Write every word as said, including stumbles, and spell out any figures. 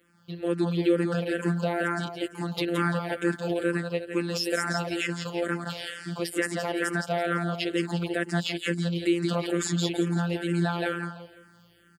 Il modo migliore per ricordare è continuare a percorrere quelle strade che ancora in questi anni saranno stata la voce dei comitati cittadini dentro al Consiglio Comunale di Milano.